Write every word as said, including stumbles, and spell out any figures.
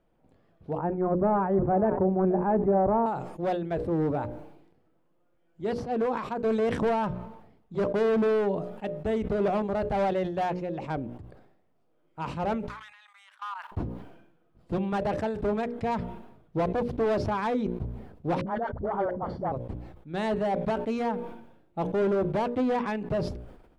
وأن يضاعف لكم الأجر والمثوبة. يسأل أحد الإخوة يقول: أديت العمرة ولله الحمد، أحرمت من الميقات ثم دخلت مكة وطفت وسعيت وحلقت أو قصرت، ماذا بقي؟ أقول: بقي أن